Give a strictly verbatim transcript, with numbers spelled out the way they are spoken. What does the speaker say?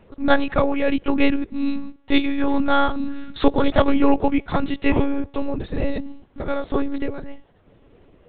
何かをやり遂げる、うん、っていうような、そこに多分喜び感じてると思うんですね。だからそういう意味ではね、